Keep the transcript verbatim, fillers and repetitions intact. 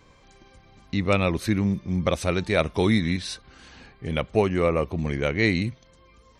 iban a lucir un, un brazalete arcoíris en apoyo a la comunidad gay,